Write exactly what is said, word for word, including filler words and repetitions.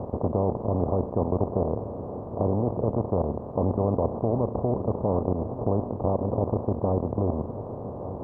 The dog on your host, John Littlefair, and in this episode I'm joined by former Port Authority Police Department Officer David Lynn.